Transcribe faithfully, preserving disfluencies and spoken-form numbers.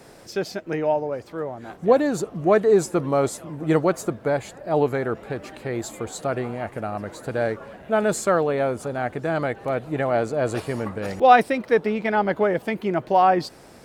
consistently all the way through on that. What is what is the most, you know, what's the best elevator pitch case for studying economics today? Not necessarily as an academic, but, you know, as, as a human being. Well, I think that the economic way of thinking applies